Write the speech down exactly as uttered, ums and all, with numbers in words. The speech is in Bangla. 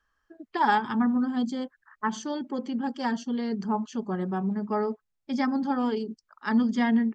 টা আমার মনে হয় যে আসল প্রতিভাকে আসলে ধ্বংস করে। বা মনে করো, এই যেমন ধরো এই আনুপ জায়নের